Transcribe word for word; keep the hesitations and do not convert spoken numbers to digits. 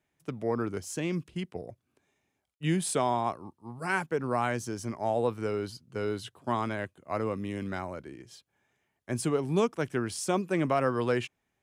the border, the same people, you saw rapid rises in all of those those chronic autoimmune maladies. And so it looked like there was something about our relationship